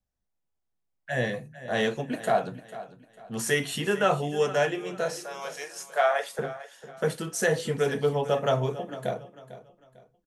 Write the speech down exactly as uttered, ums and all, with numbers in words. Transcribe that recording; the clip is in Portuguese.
É, aí é complicado. Você tira da rua, dá alimentação, às vezes castra, faz tudo certinho para depois voltar para a rua, é complicado.